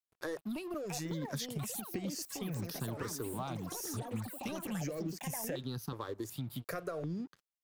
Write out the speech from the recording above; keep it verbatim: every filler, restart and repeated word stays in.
É, lembram de, acho que Space Team, que saiu pra celulares? Tem outros jogos que seguem essa vibe, assim, que cada um